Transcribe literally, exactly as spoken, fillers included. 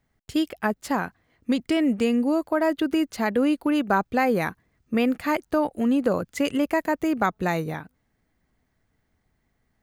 ᱴᱷᱤᱠ ᱟᱪᱪᱷᱟ ᱢᱤᱫᱴᱮᱱ ᱰᱟᱺᱜᱩᱣᱟᱹ ᱠᱚᱲᱟ ᱡᱩᱫᱤ ᱪᱷᱟᱹᱰᱣᱭᱤ ᱠᱩᱲᱤ ᱵᱟᱯᱞᱟᱭᱮᱭᱟ ᱢᱮᱱᱠᱷᱟᱡ ᱛᱚ ᱩᱱᱤ ᱫᱚ ᱪᱮᱫ ᱞᱮᱠᱟ ᱠᱟᱛᱮᱭ ᱵᱟᱯᱞᱟᱭᱮᱭᱟ ?